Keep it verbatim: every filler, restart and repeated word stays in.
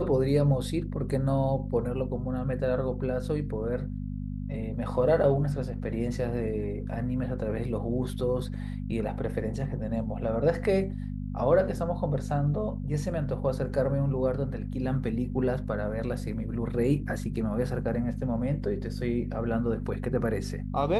podríamos ir, ¿por qué no ponerlo como una meta a largo plazo y poder eh, mejorar aún nuestras experiencias de animes a través de los gustos y de las preferencias que tenemos? La verdad es que ahora que estamos conversando, ya se me antojó acercarme a un lugar donde alquilan películas para verlas en mi Blu-ray, así que me voy a acercar en este momento y te estoy hablando después. ¿Qué te parece? A ver.